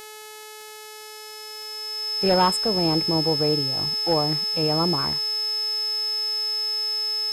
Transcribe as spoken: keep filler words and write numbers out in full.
The Alaska Land Mobile Radio, or A L M R,